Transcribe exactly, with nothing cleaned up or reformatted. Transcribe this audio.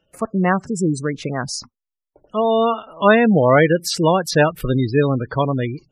foot and mouth disease reaching us? Oh, I am worried. It's lights out for the New Zealand economy.